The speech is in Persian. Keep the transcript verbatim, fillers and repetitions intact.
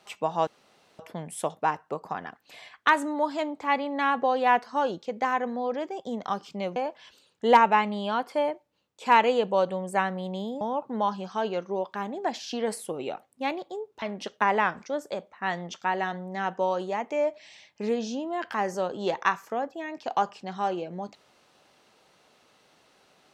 باهاتون صحبت بکنم. از مهمترین نبایدهایی که در مورد این آکنه لبنیات، کره بادوم زمینی، ماهی‌های روغنی و شیر سویا. یعنی این پنج قلم جزء پنج قلم نباید رژیم غذایی افرادی هستند که آکنه‌های مت